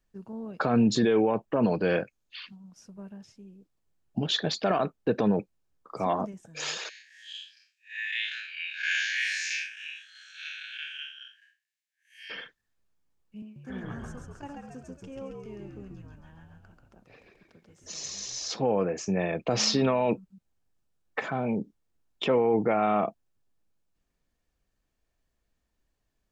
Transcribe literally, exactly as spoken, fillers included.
すごい。感じで終わったので、もう素晴らしい。もしかしたら合ってたのそうか。ですね。えー、でも、あ、そこから続けようというふうにはならなかったってことですよね。そうですね。う私のん。環境が